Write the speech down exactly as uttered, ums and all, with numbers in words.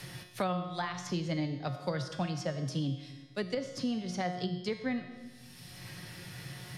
from last season and, of course, twenty seventeen. But this team just has a different